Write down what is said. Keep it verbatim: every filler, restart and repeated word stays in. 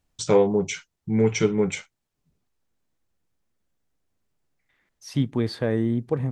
gustado mucho, mucho, mucho. Sí, pues ahí, por ejemplo,